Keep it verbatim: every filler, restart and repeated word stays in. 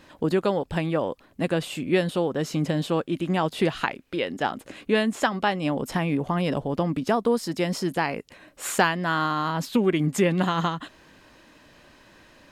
我就跟我朋友那个许愿说我的行程说一定要去海边这样子，因为上半年我参与荒野的活动比较多时间是在山啊树林间啊。